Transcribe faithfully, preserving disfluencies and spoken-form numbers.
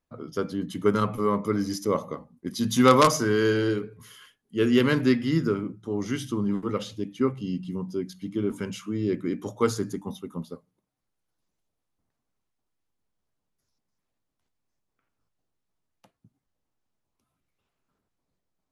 Ça, tu, tu connais un peu, un peu les histoires, quoi. Et tu, tu vas voir, c'est... Il y, a, il y a même des guides pour juste au niveau de l'architecture qui, qui vont t'expliquer le feng shui et, et pourquoi c'était construit comme ça.